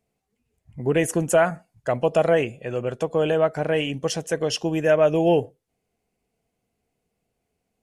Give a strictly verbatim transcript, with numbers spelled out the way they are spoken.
Gure hizkuntza, kanpotarrei edo bertoko elebakarrei inposatzeko eskubidea badugu?